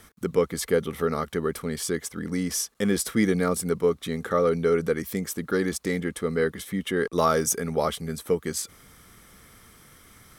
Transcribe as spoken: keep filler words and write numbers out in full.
The book is scheduled for an October twenty-sixth release. In his tweet announcing the book, Giancarlo noted that he thinks the greatest danger to America's future lies in Washington's focus